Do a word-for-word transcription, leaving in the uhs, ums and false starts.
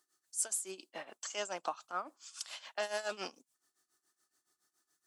Ça, c'est euh, très important. Euh,